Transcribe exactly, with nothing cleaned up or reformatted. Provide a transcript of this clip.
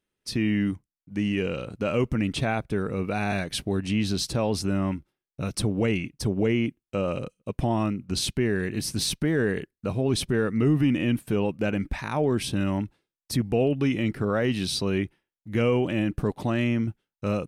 to the uh, the opening chapter of Acts, where Jesus tells them uh, to wait, to wait uh, upon the Spirit. It's the Spirit, the Holy Spirit, moving in Philip that empowers him to boldly and courageously go and proclaim uh,